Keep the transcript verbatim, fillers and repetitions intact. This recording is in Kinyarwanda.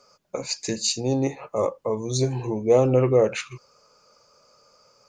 Afite kinini avuze mu ruganda rwacu.